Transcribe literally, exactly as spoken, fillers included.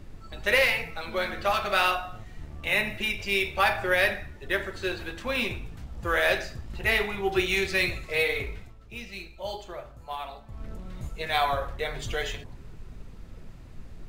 And today I'm going to talk about N P T pipe thread, the differences between threads. Today we will be using a Easy Ultra model in our demonstration.